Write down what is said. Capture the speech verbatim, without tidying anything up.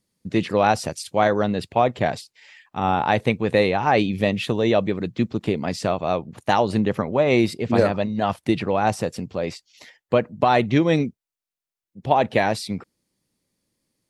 digital assets. That's why I run this podcast. Uh, I think with A I, eventually I'll be able to duplicate myself a thousand different ways if yeah. I have enough digital assets in place. But by doing podcasts and